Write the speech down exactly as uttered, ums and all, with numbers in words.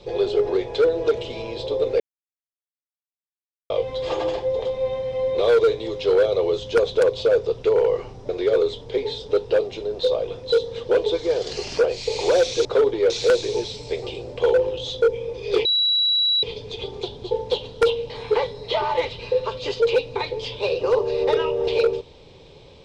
Blizzard returned the keys to the out. Now they knew Joanna was just outside the door, and the others paced the dungeon in silence. Once again, Frank grabbed Kodiak's head in his thinking pose. I got it! I'll just take my tail, and I'll take